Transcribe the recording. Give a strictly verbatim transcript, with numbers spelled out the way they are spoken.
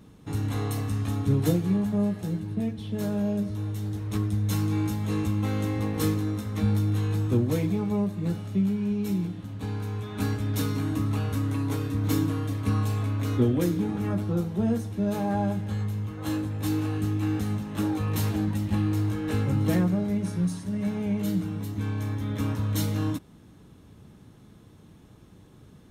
The way you move in pictures, the way you move your feet, the way you never whisper. When family's asleep,